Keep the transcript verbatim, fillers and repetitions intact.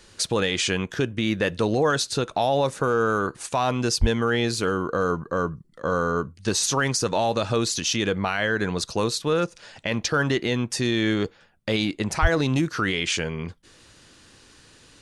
explanation could be that Dolores took all of her fondest memories or, or, or, or the strengths of all the hosts that she had admired and was close with and turned it into a entirely new creation